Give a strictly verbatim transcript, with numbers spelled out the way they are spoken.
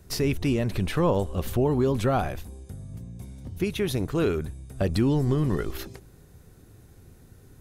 safety and control of four-wheel drive. Features include a dual moonroof,